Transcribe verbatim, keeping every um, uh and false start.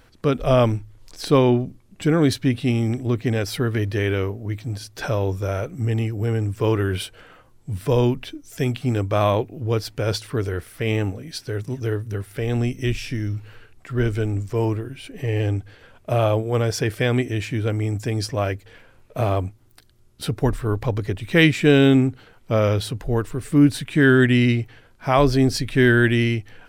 But um, so generally speaking, looking at survey data, we can tell that many women voters vote thinking about what's best for their families. They're they're, they're family issue driven voters. And uh, when I say family issues, I mean things like um, support for public education, uh, support for food security, housing security,